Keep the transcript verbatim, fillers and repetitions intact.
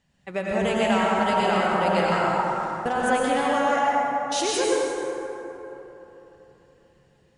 I've been putting it off, putting it off, putting it off. But I was like, you know what? She's a